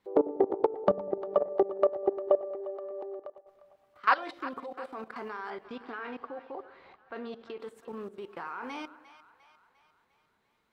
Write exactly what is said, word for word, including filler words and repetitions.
Hallo, ich bin Coco vom Kanal Die kleine Coco. Bei mir geht es um vegane